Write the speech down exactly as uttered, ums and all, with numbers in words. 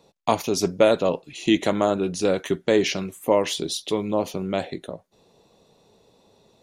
After the battle, he commanded the occupation forces to northern Mexico.